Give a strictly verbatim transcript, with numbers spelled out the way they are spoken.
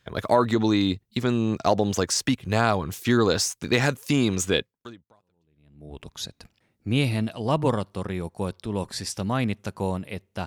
And like arguably, even albums like Speak Now and Fearless, they had themes that really brought them. Muutokset. Miehen laboratoriokoetuloksista mainittakoon, että